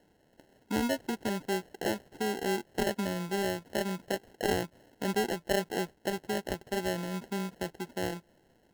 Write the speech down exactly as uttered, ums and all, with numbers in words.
Number sequences S two eight seven nine zero seven six A and date of birth is thirtieth October nineteen fifty-five.